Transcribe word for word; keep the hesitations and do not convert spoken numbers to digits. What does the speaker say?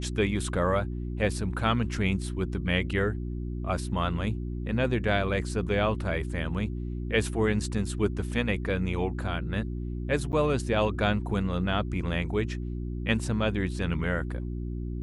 The Euskara has some common traits with the Magyar, Osmanli, and other dialects of the Altai family, as for instance with the Finnic on the Old Continent, as well as the Algonquin Lenape language and some others in America.